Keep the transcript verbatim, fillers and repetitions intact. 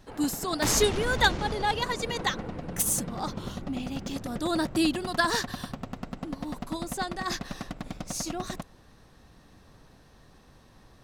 物騒な手榴弾まで投げ始めた。くそ、命令系統はどうなっているのだ。もう降参だ。白旗